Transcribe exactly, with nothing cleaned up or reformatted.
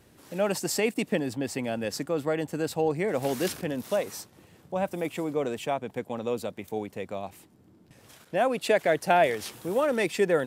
And notice the safety pin is missing on this. It goes right into this hole here to hold this pin in place. We'll have to make sure we go to the shop and pick one of those up before we take off. Now we check our tires. We want to make sure they're in